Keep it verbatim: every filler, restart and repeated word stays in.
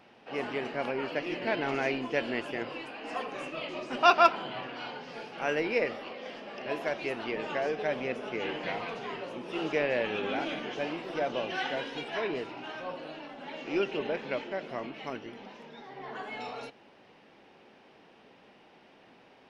Pierdzielkawa, jest taki kanał na internecie. Ale jest. Elka Pierdzielka, Elka Wiercielka, Cinderella, Alicja Boska, wszystko jest. youtube kropka com chodzi.